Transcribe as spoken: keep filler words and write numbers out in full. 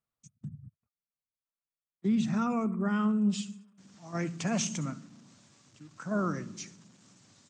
These hallowed grounds are a testament to courage,